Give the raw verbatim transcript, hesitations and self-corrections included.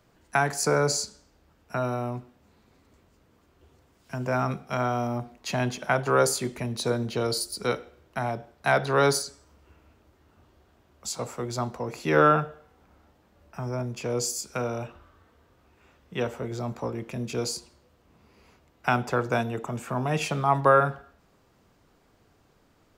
access, uh, and then uh, change address. You can then just uh, add address. So for example here, and then just, uh, yeah, for example, you can just enter then your confirmation number.